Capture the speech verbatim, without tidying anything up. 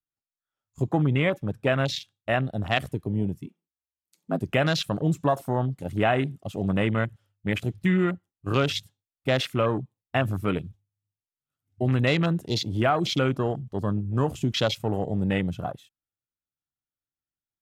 Gecombineerd met kennis en een hechte community. Met de kennis van ons platform krijg jij als ondernemer meer structuur, rust, cashflow en vervulling. Ondernemend is jouw sleutel tot een nog succesvollere ondernemersreis.